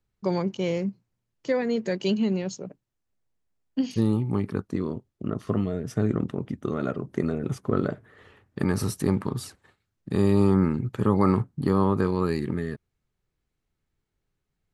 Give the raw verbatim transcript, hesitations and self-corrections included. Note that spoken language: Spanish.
Como que, qué bonito, qué ingenioso. Sí, muy creativo, una forma de salir un poquito de la rutina de la escuela en esos tiempos. Em, pero bueno, yo debo de irme